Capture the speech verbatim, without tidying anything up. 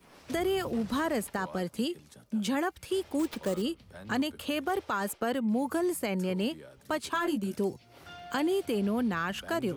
દરે ઊભા રસ્તા પરથી ઝડપથી કૂચ કરી અને ખૈબર પાસ પર મુઘલ સૈન્યને પછાડી દીધું અને તેનો નાશ કર્યો.